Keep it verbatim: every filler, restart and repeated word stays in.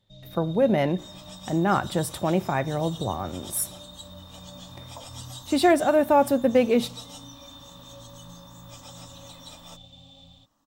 for women and not just twenty-five-year-old blondes. She shares other thoughts with the big issue.